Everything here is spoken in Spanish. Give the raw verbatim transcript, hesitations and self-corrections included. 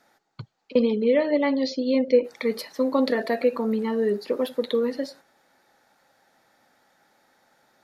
En enero del año siguiente rechazó un contraataque combinado de tropas portuguesas.